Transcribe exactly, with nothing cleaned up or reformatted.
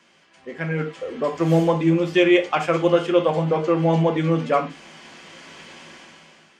এখানে ডক্টর মোহাম্মদ ইউনূসেরই আসার কথা ছিল, তখন ডক্টর মোহাম্মদ ইউনূস জান